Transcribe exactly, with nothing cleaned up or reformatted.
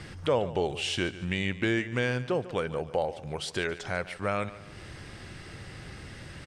Don't bullshit me, big man. Don't play no Baltimore stereotypes round